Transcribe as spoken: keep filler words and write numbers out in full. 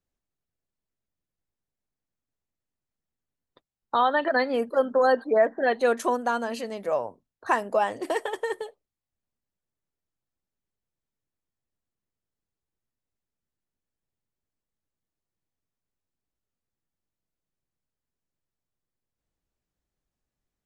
哦，那可能你更多角色就充当的是那种判官。